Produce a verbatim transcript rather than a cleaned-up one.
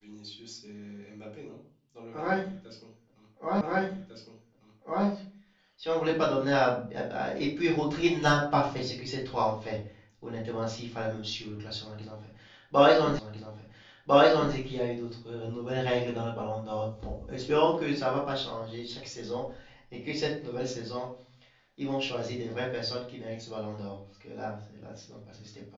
Vinicius et Mbappé, non? Dans le Ouais, même classement. Hmm. ouais, ouais. Si on voulait pas donner à, à- à- Et puis Rodri n'a pas fait ce que ces trois ont fait. Honnêtement, s'il fallait même suivre le classement qu'ils ont fait. Bon, ils ont fait. Bon, ils ont dit qu'il y a eu d'autres euh, nouvelles règles dans le ballon d'or. Bon, espérons que ça va pas changer chaque saison et que cette nouvelle saison, ils vont choisir des vraies personnes qui méritent ce ballon d'or. Parce que là, c'est- la saison passée, c'était pas.